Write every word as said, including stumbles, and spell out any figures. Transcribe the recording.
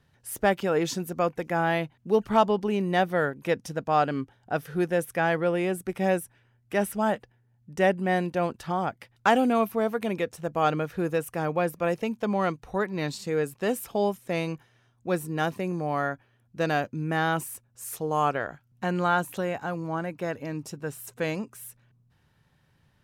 speculations about the guy. We'll probably never get to the bottom of who this guy really is because guess what? Dead men don't talk. I don't know if we're ever going to get to the bottom of who this guy was, but I think the more important issue is this whole thing was nothing more than a mass slaughter. And lastly, I want to get into the Sphinx.